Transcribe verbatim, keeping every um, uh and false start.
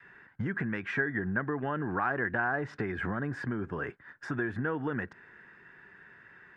You can make sure your number one ride or die stays running smoothly, so there's no limit